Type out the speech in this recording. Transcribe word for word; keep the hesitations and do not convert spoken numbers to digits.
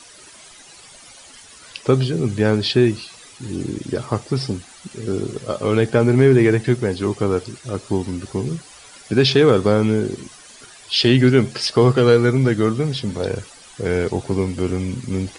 Tabii canım, yani şey, e, ya haklısın. E, Örneklendirmeye bile gerek yok bence, o kadar haklı olduğum bir konu. Bir de şey var, ben hani şeyi görüyorum, psikolog adaylarını da gördüğüm için bayağı e, okuduğum bölümün